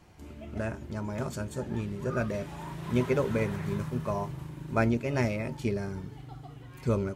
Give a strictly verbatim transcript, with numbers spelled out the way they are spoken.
Đấy, nhà máy họ sản xuất nhìn thì rất là đẹp, nhưng cái độ bền thì nó không có. Và những cái này ấy, chỉ là thường là